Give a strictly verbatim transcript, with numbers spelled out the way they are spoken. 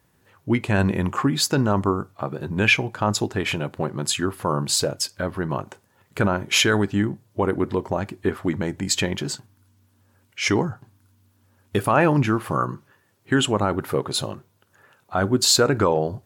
We can increase the number of initial consultation appointments your firm sets every month. Can I share with you what it would look like if we made these changes? Sure. If I owned your firm, here's what I would focus on. I would set a goal